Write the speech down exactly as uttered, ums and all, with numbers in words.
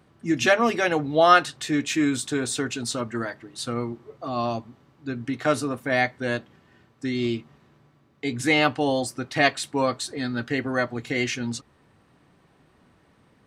you're generally going to want to choose to search in subdirectory. So uh, the, because of the fact that the examples, the textbooks, and the paper replications